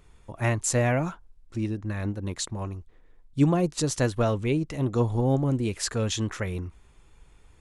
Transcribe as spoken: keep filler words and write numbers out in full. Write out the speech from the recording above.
"Oh, Aunt Sarah," pleaded Nan the next morning, "you might just as well wait and go home on the excursion train."